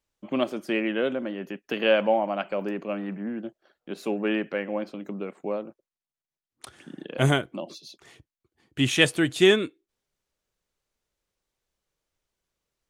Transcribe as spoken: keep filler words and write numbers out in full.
beaucoup dans cette série-là, là, mais il a été très bon avant d'accorder les premiers buts. Là. Il a sauvé les Pingouins sur une couple de fois. Là. Puis, euh, uh-huh. non, c'est ça. Puis Shesterkin,